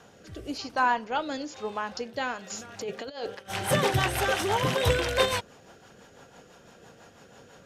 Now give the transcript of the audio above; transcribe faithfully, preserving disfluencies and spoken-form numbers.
to Ishita and Raman's romantic dance. Take a look.